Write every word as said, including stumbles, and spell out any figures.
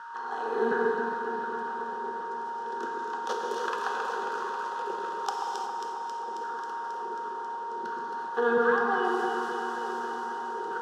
And I'm